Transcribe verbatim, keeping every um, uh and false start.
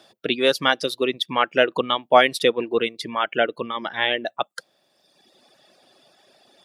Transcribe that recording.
previous matches గురించి మాట్లాడుకున్నాం, points table గురించి మాట్లాడుకున్నాం అండ్ అప్